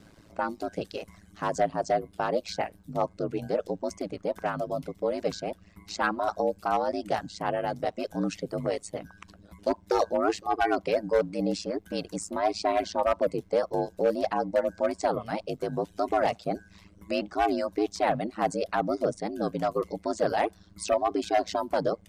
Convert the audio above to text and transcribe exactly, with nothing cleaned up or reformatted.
প্রান্ত থেকে হাজার হাজার বারেকসার ভক্তবৃন্দের উপস্থিতিতে প্রাণবন্ত পরিবেশে শামা ও কাওয়ালি গান সারা রাত ব্যাপী অনুষ্ঠিত হয়েছে। উক্ত উরুস মোবারকে গদ্দিনীশীল পীর ইসমাইল শাহের সভাপতিত্বে ও অলি আকবরের পরিচালনায় এতে বক্তব্য রাখেন বিটঘর ইউপির চেয়ারম্যান হাজী আবুল হোসেন, নবীনগর উপজেলার শ্রম বিষয়ক সম্পাদক